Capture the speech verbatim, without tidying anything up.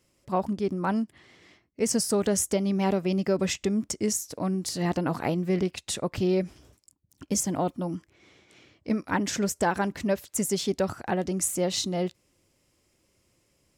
brauchen jeden Mann, ist es so, dass Danny mehr oder weniger überstimmt ist und er hat dann auch einwilligt, okay, ist in Ordnung. Im Anschluss daran knöpft sie sich jedoch allerdings sehr schnell